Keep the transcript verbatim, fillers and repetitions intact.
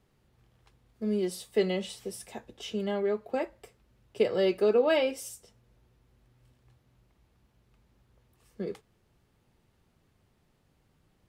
Let me just finish this cappuccino real quick. Can't let it go to waste. Let me